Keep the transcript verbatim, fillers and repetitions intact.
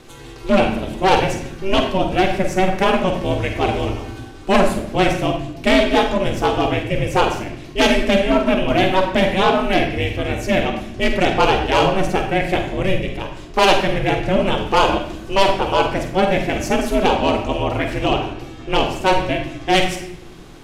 durante los cuales no podrá ejercer cargo público alguno. Por supuesto que ella ha comenzado a victimizarse y al interior de Morena pegaron el grito en el cielo y preparan ya una estrategia jurídica para que mediante un amparo Marta Márquez pueda ejercer su labor como regidora. No obstante, ex